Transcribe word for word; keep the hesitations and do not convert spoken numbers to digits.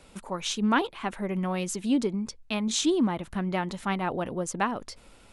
Of course, she might have heard a noise if you didn't, and she might have come down to find out what it was about.